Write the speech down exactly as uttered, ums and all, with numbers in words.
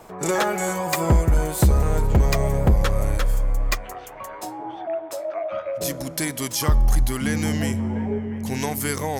L'allure vaut le sang de ma wife. Dix bouteilles de Jack, prix de l'ennemi, qu'on enverra en